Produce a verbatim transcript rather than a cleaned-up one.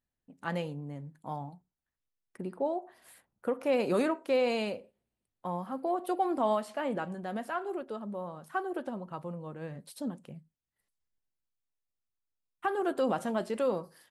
안에 있는, 어. 그리고 그렇게 여유롭게, 어, 하고 조금 더 시간이 남는다면 산후루도 한번, 산후루도 한번 가보는 거를 추천할게. 산후루도 마찬가지로